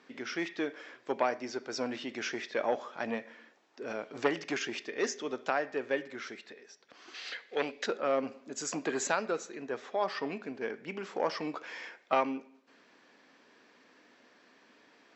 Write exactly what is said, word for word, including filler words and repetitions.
die Geschichte, wobei diese persönliche Geschichte auch eine äh, Weltgeschichte ist oder Teil der Weltgeschichte ist. Und ähm, es ist interessant, dass in der Forschung, in der Bibelforschung, ähm,